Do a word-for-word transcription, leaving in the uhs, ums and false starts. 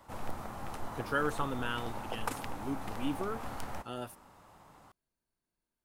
Contreras on the mound against Luke Weaver. Uh,